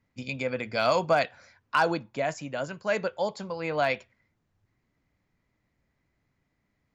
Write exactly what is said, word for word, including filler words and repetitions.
he can give it a go. But I would guess he doesn't play. But ultimately, like,